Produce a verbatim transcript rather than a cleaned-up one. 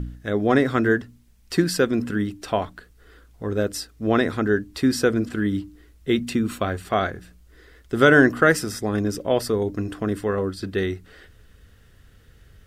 at one eight hundred two seven three talk, or that's one eight hundred two seven three eight two five five. The Veteran Crisis Line is also open twenty-four hours a day.